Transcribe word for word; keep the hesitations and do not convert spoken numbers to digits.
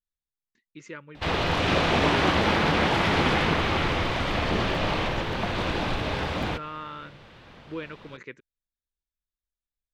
Y sea muy bueno. Tan bueno como el que